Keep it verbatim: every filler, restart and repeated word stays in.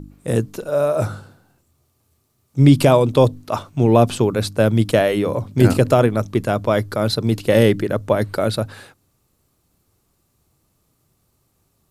että äh, mikä on totta mun lapsuudesta ja mikä ei ole. Mitkä tarinat pitää paikkaansa, mitkä ei pidä paikkaansa.